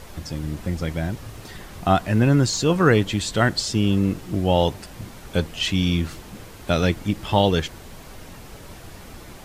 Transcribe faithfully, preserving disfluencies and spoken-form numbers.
and things like that. Uh, and then in the Silver Age, you start seeing Walt achieve, uh, like, polish